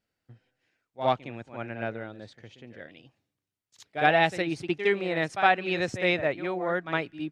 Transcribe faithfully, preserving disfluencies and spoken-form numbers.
walking with one another on this Christian journey. God, I ask that you speak through me and in spite of me this day, that your word might be